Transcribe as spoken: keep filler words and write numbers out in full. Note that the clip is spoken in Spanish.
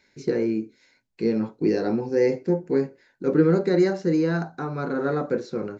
y que nos cuidáramos de esto, pues lo primero que haría sería amarrar a la persona.